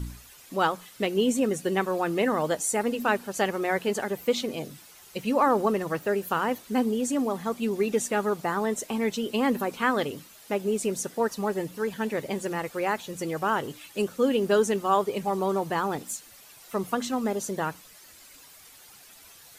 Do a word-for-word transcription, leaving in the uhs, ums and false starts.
Well, magnesium is the number one mineral that seventy-five percent of Americans are deficient in. If you are a woman over thirty-five, magnesium will help you rediscover balance, energy, and vitality. Magnesium supports more than three hundred enzymatic reactions in your body, including those involved in hormonal balance. From Functional Medicine Doc.